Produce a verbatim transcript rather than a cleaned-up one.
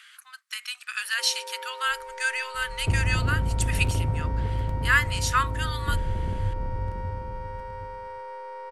Dediğin gibi özel şirketi olarak mı görüyorlar, ne görüyorlar hiçbir fikrim yok. Yani şampiyon olmak